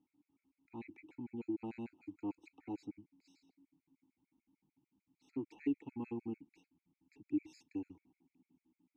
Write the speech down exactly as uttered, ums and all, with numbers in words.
I become aware of God's presence. So take a moment to be still.